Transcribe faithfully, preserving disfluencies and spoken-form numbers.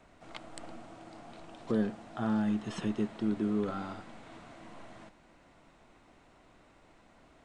Well, I decided to do a